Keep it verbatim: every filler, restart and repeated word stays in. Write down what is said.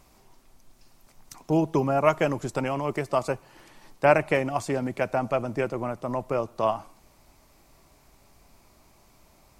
puuttuu meidän rakennuksista, niin on oikeastaan se tärkein asia, mikä tämän päivän tietokonetta nopeuttaa.